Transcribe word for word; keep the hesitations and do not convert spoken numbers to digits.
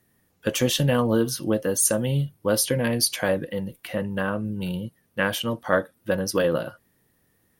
Patricia now lives with a semi-westernized tribe in Canamí National Park, Venezuela.